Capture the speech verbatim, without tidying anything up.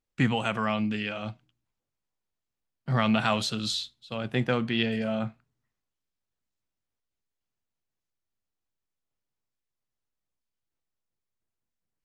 people have around the uh around the houses. So I think that would be a uh